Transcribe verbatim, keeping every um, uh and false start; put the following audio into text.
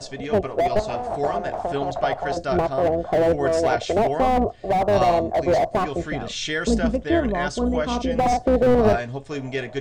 this video, but we also have a forum at filmsbychris.com forward slash forum. Um, please feel free to share stuff there and ask questions, uh, and hopefully we can get a good